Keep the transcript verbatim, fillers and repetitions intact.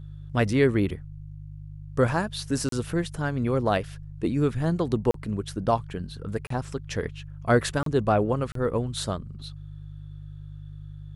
My dear reader, perhaps this is the first time in your life that you have handled a book in which the doctrines of the Catholic Church are expounded by one of her own sons.